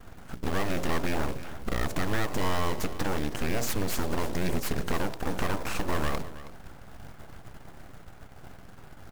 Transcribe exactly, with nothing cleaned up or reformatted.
Главная проблема. Автоматы тектроники. Есть смысл брать двигатель, коробку, коробку ходовая?